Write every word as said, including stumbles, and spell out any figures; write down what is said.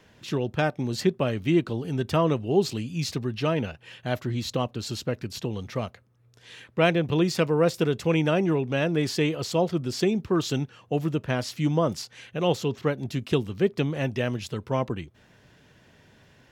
Cheryl Patton was hit by a vehicle in the town of Wolseley, east of Regina, after he stopped a suspected stolen truck. Brandon police have arrested a twenty-nine-year-old man they say assaulted the same person over the past few months and also threatened to kill the victim and damage their property.